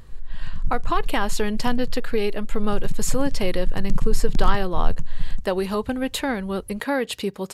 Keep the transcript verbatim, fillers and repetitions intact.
Our podcasts are intended to create and promote a facilitative and inclusive dialogue that we hope in return will encourage people to